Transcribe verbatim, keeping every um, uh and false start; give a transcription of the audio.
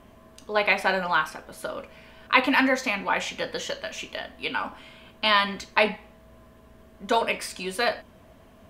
like I said in the last episode, I can understand why she did the shit that she did, you know, and I don't excuse it.